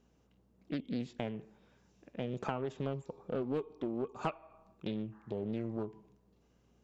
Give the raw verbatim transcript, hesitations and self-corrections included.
It is an encouragement for her work to work hard in the new world.